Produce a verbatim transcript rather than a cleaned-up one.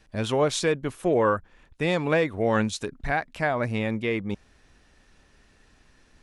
As I've said before, them leghorns that Pat Callahan gave me